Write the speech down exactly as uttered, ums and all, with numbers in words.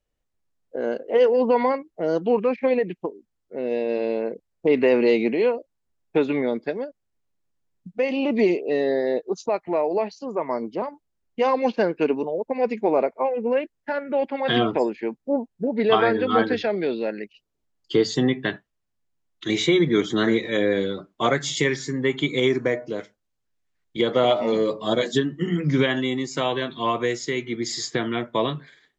E, e, o zaman e, burada şöyle bir to- e, şey devreye giriyor. Çözüm yöntemi. Belli bir e, ıslaklığa ulaştığı zaman cam, yağmur sensörü bunu otomatik olarak algılayıp kendi otomatik Evet. çalışıyor. Bu, bu bile bence Aynen aynen. muhteşem bir özellik. Kesinlikle. E, şey biliyorsun hani e, araç içerisindeki airbagler ya Hı da hı. e, aracın güvenliğini sağlayan A B S gibi sistemler falan